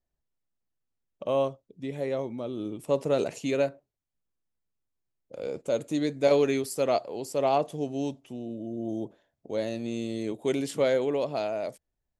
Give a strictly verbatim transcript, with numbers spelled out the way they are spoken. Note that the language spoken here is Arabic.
اه دي هي هما الفترة الأخيرة. آه، ترتيب الدوري وصراع وصراعات هبوط و... ويعني وكل شوية يقولوا